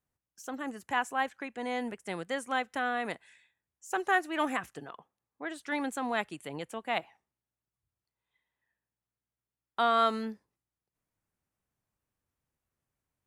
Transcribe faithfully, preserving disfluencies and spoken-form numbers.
sometimes it's past lives creeping in, mixed in with this lifetime. And sometimes we don't have to know. We're just dreaming some wacky thing. It's okay. Um,